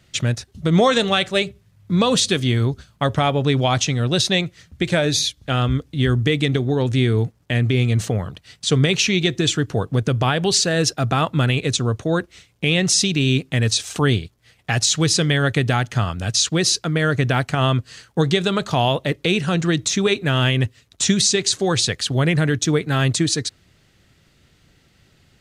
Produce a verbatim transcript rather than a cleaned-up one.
But more than likely, most of you are probably watching or listening because um, you're big into worldview and being informed. So make sure you get this report. What the Bible says about money, it's a report and C D, and it's free at Swiss America dot com. That's Swiss America dot com, or give them a call at eight hundred, two eight nine, two six four six, one eight hundred, two eight nine, two six four six.